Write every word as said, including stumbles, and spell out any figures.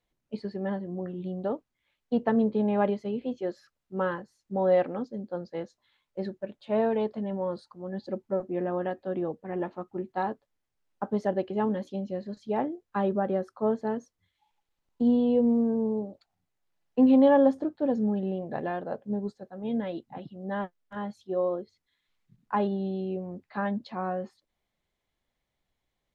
Eso se me hace muy lindo. Y también tiene varios edificios más modernos, entonces es súper chévere. Tenemos como nuestro propio laboratorio para la facultad. A pesar de que sea una ciencia social, hay varias cosas. Y um, en general la estructura es muy linda, la verdad. Me gusta también. Hay, hay gimnasios, hay um, canchas.